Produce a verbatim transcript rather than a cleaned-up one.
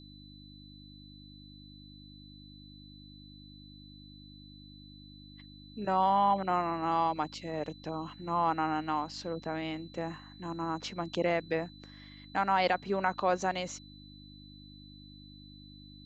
No, no, no, no, ma certo. No, no, no, no, assolutamente. No, no, no, ci mancherebbe. No, no, era più una cosa nel